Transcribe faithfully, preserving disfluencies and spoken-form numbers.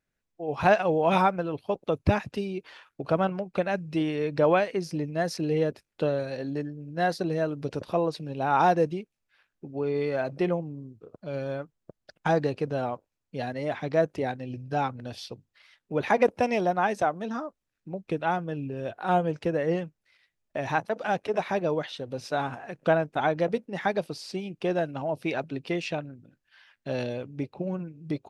وه- وهعمل الخطة بتاعتي. وكمان ممكن أدي جوائز للناس اللي هي تت... للناس اللي هي بتتخلص من العادة دي، وأدي لهم آه، حاجة كده، يعني ايه، حاجات يعني للدعم نفسه. والحاجة التانية اللي أنا عايز أعملها، ممكن أعمل أعمل كده إيه، هتبقى كده حاجة وحشة، بس ع- كانت عجبتني حاجة في الصين كده، إن هو في أبلكيشن بيكون بيكون